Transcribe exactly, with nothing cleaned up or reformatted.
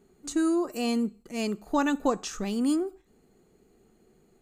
to in, in quote unquote training,